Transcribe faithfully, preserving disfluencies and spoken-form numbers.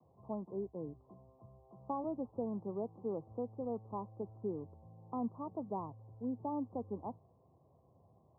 point eight eight. Follow the same to rip through a circular plastic tube. On top of that, we found such an